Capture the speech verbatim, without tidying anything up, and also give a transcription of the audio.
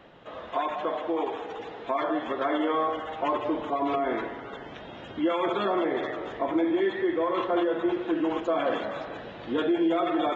आप सबको हार्दिक बधाइयां और शुभकामनाएं। यह अवसर हमें अपने देश के गौरवशाली अतीत से जोड़ता है। यह दिन याद दिलाता है